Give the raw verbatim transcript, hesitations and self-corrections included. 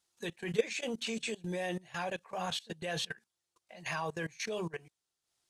The tradition teaches men how to cross the desert and how their children